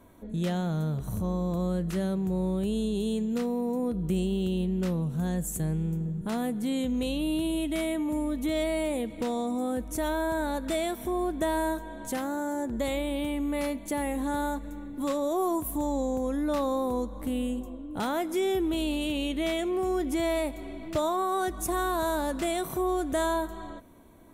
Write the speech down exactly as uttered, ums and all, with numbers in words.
या ख्वाजा मोइनुद्दीन हसन अजमेर मुझे पहुँचा दे खुदा, चादर में चढ़ा वो फूलों की। अजमेर मुझे पहुँचा दे खुदा।